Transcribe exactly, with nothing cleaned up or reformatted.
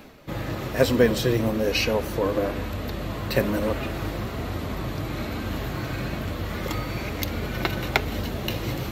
It hasn't been sitting on their shelf for about ten minutes.